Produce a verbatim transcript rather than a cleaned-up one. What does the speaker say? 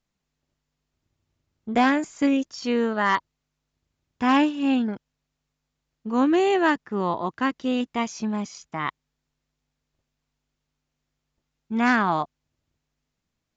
断水中は大変ご迷惑をおかけいたしました。なお